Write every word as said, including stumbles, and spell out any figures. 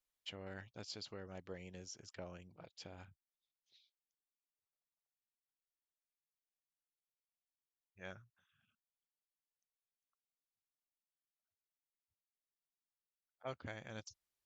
Sure, that's just where my brain is is going. But uh, yeah, okay, and it's